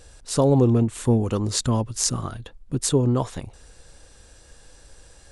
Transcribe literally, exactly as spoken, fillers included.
Solomon went forward on the starboard side, but saw nothing.